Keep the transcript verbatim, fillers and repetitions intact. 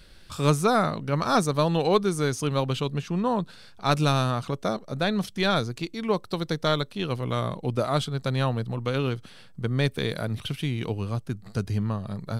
הכרזה, גם אז עברנו עוד איזה עשרים וארבע שעות משונות, עד להחלטה, עדיין מפתיעה, זה כאילו הכתובת הייתה על הקיר, אבל ההודעה של נתניהו מאתמול בערב, באמת, אני חושב שהיא עוררה תדהמה.